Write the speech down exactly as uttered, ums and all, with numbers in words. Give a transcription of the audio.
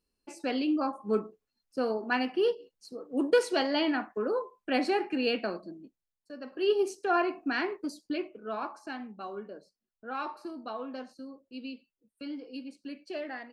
Swelling of would. So మనకి would swell అయినప్పుడు pressure create అవుతుంది. So the pre historic man to split racks and boulders. Racks, boulders ఇవి fill ఇవి split చేయడానికి